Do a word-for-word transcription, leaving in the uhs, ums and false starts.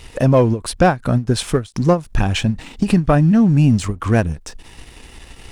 M O looks back on this first love passion. He can by no means regret it.